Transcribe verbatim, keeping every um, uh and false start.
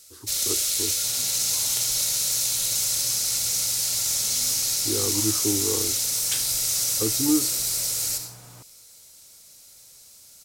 Ja, würde ich schon sagen. Also zumindest